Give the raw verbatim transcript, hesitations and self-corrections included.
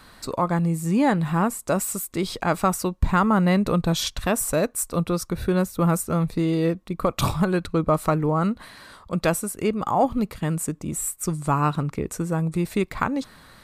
zu organisieren hast, dass es dich einfach so permanent unter Stress setzt und du das Gefühl hast, du hast irgendwie die Kontrolle drüber verloren. Und das ist eben auch eine Grenze, die es zu wahren gilt, zu sagen, wie viel kann ich